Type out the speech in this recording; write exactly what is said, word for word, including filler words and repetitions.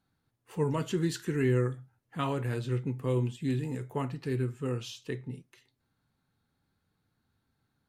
For much of his career, Howard has written poems using a quantitative verse technique.